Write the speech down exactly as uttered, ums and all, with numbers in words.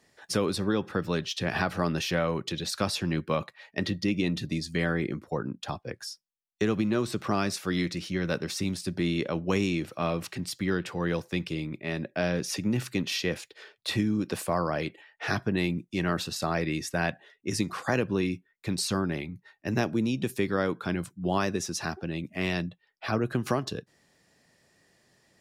So it was a real privilege to have her on the show to discuss her new book and to dig into these very important topics. It'll be no surprise for you to hear that there seems to be a wave of conspiratorial thinking and a significant shift to the far right happening in our societies that is incredibly concerning, and that we need to figure out kind of why this is happening and how to confront it.